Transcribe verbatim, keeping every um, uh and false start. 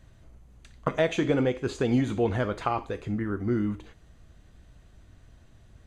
I'm actually going to make this thing usable and have a top that can be removed.